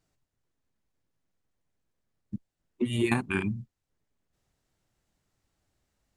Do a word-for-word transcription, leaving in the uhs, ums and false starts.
Cái gì á bạn?